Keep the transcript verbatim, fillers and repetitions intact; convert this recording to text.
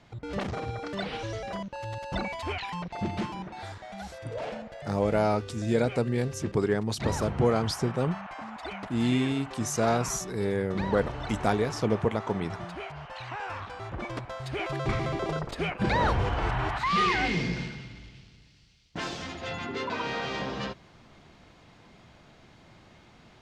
Ahora quisiera también si podríamos pasar por Ámsterdam y quizás, eh, bueno, Italia, solo por la comida.